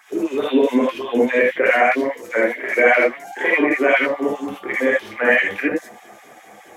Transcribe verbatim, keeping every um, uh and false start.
usando o mestrado, realizaram os primeiros mestres